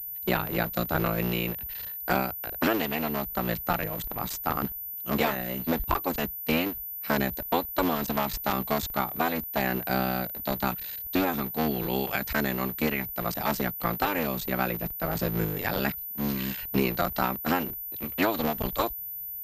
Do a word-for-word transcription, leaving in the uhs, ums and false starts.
Ja, ja tota noin niin, äh, hän ei meinannut ottaa meiltä tarjousta vastaan. Okay. Ja me pakotettiin hänet ottamaan se vastaan, koska välittäjän ö, tota, työhön kuuluu, että hänen on kirjattava se asiakkaan tarjous ja välitettävä se myyjälle. Mm. Niin tota, hän joutui lopulta